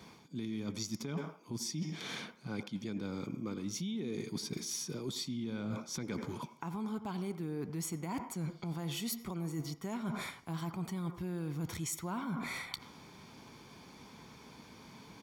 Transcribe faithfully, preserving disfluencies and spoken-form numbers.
les visiteurs aussi, euh, qui viennent de Malaisie et aussi, aussi euh, Singapour. Avant de reparler de, de ces dates, on va juste pour nos éditeurs euh, raconter un peu votre histoire.